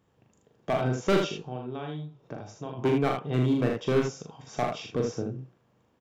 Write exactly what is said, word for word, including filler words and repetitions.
but a search online does not bring up any matches of such person.